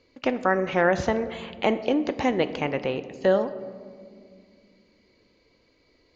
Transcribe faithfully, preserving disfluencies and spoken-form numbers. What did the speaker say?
Second, Vernon Harrison, and Independent candidate Phil